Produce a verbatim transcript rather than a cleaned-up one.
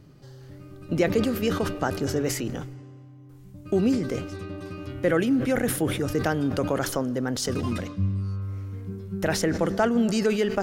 De aquellos viejos patios de vecinos, humildes, pero limpios refugios de tanto corazón de mansedumbre. Tras el portal hundido y el